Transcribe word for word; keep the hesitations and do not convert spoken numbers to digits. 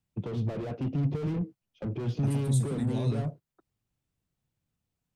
svariati titoli, Champions League, Liga.